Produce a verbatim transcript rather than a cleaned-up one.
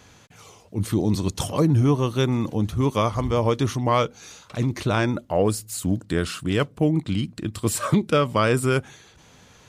Und für unsere treuen Hörerinnen und Hörer haben wir heute schon mal einen kleinen Auszug. Der Schwerpunkt liegt interessanterweise